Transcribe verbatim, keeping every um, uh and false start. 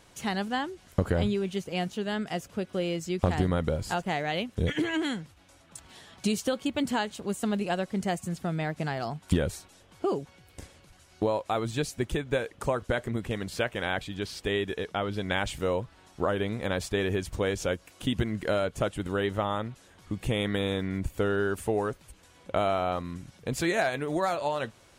ten of them. Okay. And you would just answer them as quickly as you can. I'll do my best. Okay, ready? Yeah. Do you still keep in touch with some of the other contestants from American Idol? Yes. Who? Well, I was just the kid that Clark Beckham, who came in second. I actually just stayed. I was in Nashville writing, and I stayed at his place. I keep in uh, touch with Ray Vaughn, who came in third, fourth. Um, and so, yeah, and we're all on a